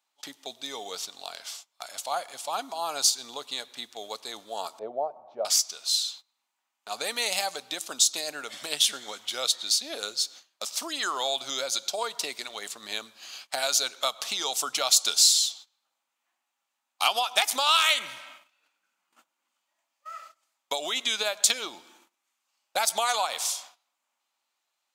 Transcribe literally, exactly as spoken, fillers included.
people deal with in life. If, I, if I'm honest in looking at people, what they want, they want justice. Now, they may have a different standard of measuring what justice is. A three-year-old who has a toy taken away from him has an appeal for justice. I want, that's mine. But we do that too. That's my life.